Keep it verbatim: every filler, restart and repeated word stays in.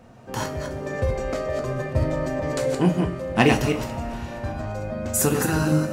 うん、ありがとう。それから